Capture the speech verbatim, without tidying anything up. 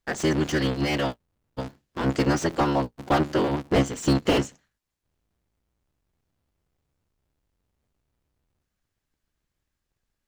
así es mucho dinero, aunque no sé cómo, cuánto necesites.